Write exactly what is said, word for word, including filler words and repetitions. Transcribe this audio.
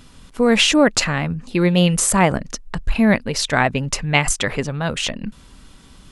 For a short time, he remained silent, apparently striving to master his emotion.